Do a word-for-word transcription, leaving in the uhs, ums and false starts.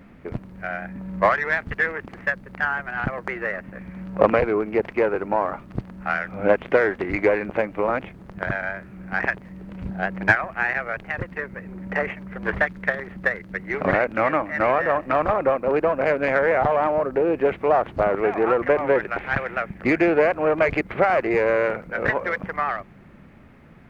Uh, all you have to do is to set the time, and I will be there, sir. Well, maybe we can get together tomorrow. Uh, well, that's Thursday. You got anything for lunch? Uh, I had, uh, no, I have a tentative invitation from the Secretary of State, but you... All right, no, no, no, I don't, no, no, I don't. We don't have any hurry. All I want to do is just philosophize with no, you a little bit and visit. I would love to. You do that, and we'll make it Friday. Uh, no, let's do it tomorrow.